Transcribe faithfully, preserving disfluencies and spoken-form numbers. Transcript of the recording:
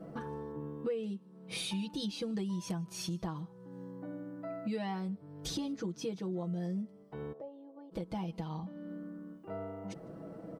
为徐弟兄的意向祈祷，愿天主借着我们卑微的代祷，